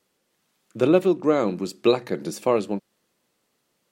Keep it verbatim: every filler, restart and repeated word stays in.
The level ground was blackened as far as one